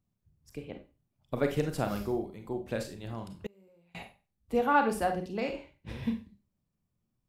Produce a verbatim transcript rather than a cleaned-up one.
skal hen. Og hvad kendetegner en god, en god plads inde i havnen? Det er rart, hvis der er lidt lag.